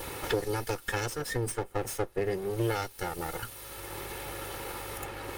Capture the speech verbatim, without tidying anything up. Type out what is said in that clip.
Tornato a casa senza far sapere nulla a Tamara.